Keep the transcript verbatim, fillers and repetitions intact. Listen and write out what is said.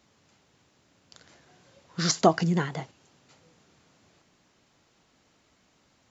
жестоко не надо